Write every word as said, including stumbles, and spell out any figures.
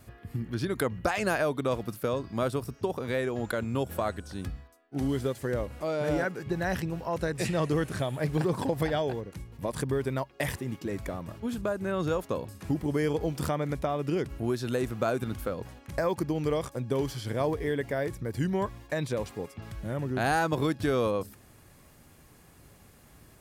We zien elkaar bijna elke dag op het veld, maar zochten toch een reden om elkaar nog vaker te zien. Hoe is dat voor jou? Oh, uh, nee, jij hebt de neiging om altijd snel door te gaan, maar ik wil het ook gewoon van jou horen. Wat gebeurt er nou echt in die kleedkamer? Hoe is het bij het Nederlands elftal? Hoe proberen we om te gaan met mentale druk? Hoe is het leven buiten het veld? Elke donderdag een dosis rauwe eerlijkheid met humor en zelfspot. Helemaal goed. Helemaal goed, joh.